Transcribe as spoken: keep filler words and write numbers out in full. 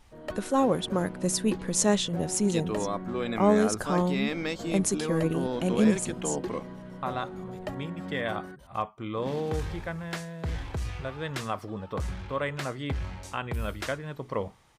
The flowers mark the sweet procession of seasons. All is calm and security and innocence. Αλλά μείνει και απλό και ήκανε... Δηλαδή δεν είναι να βγούνε τώρα. Τώρα είναι να βγει, αν είναι να βγει κάτι, είναι το Pro.